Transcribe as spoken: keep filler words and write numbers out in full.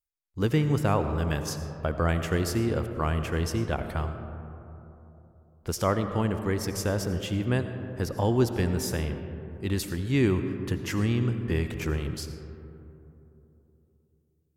Living Without Limits by Brian Tracy of brian tracy dot com. The starting point of great success and achievement has always been the same. It is for you to dream big dreams.